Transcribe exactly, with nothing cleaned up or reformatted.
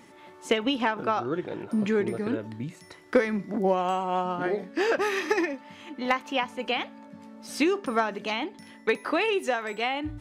So we have got Druddigon like a beast. Going why? Latias again, Super Rod again, Rayquaza again,